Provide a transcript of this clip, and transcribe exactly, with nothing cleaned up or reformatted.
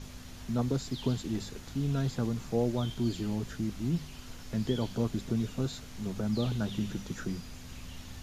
Number sequence is three nine seven four one two zero three B and date of birth is twenty-first November nineteen fifty-three.